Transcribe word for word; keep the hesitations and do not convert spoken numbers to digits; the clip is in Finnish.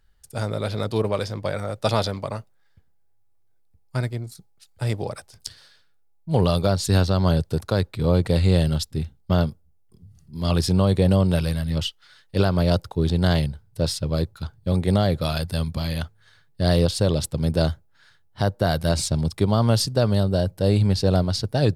vähän tällaisena turvallisempana ja tasaisempana, ainakin lähivuodet. Mulla on kans ihan sama juttu, että kaikki on oikein hienosti. Mä, mä olisin oikein onnellinen, jos elämä jatkuisi näin tässä vaikka jonkin aikaa eteenpäin ja, ja ei ole sellaista, mitä hätää tässä, mutta kyllä mä oon myös sitä mieltä, että ihmiselämässä täytyy